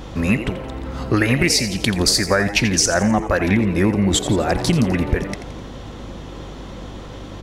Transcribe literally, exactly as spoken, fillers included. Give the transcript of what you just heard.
Minto. Lembre-se de que você vai utilizar um aparelho neuromuscular que não lhe pertence.